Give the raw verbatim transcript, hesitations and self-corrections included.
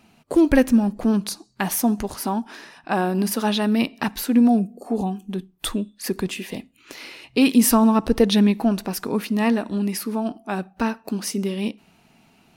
complètement compte à cent pour cent euh, ne sera jamais absolument au courant de tout ce que tu fais. Et il s'en rendra peut-être jamais compte parce qu'au final, on n'est souvent euh, pas considéré